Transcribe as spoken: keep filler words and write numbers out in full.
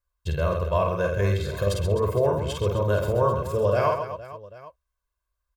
And down at the bottom of that page is a custom order form. Just click on that form and fill it out.